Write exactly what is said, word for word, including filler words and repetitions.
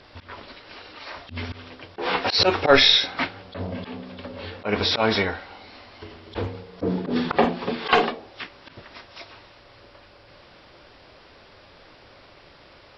A silk purse out of a sow's ear.